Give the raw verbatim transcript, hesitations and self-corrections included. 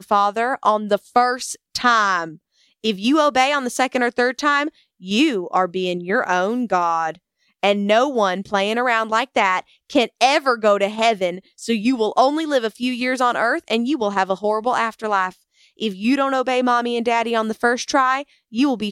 Father on the first time. If you obey on the second or third time, you are being your own God. And no one playing around like that can ever go to heaven. So you will only live a few years on earth and you will have a horrible afterlife. If you don't obey mommy and daddy on the first try, you will be